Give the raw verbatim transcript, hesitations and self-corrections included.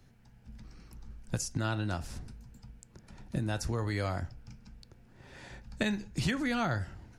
That's not enough. And that's where we are. And here we are.